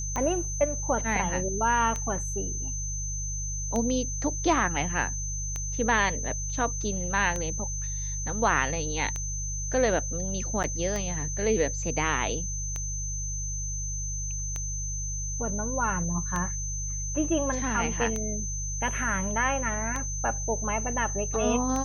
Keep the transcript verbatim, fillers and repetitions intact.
อันนี้เป็นขวดใช่ใสค่ะหรือว่าขวดสีโอ้มีทุกอย่างเลยค่ะที่บ้านแบบชอบกินมากเลยพวกน้ำหวานอะไรเงี้ยก็เลยแบบมันมีขวดเยอะไงค่ะก็เลยแบบเสียดายขวดน้ำหวานเนาะคะจริงๆมันใช่ทำเป็ค่ะนกระถางได้นะแบบปลูกไม้ประดับเลอ๋อ็ก